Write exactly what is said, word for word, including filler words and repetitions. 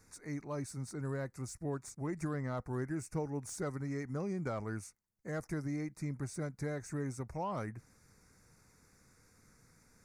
Eight licensed interactive sports wagering operators totaled seventy-eight million dollars after the eighteen percent tax rate is applied.